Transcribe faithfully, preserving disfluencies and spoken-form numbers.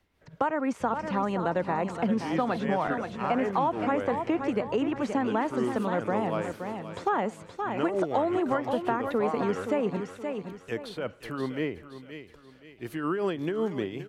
buttery soft buttery Italian soft leather bags, leather and bags. so much more. And it's all priced at fifty to eighty percent less than similar brands. Plus, Quince only works with factories that use safe and safe. Except through me. If you really knew me,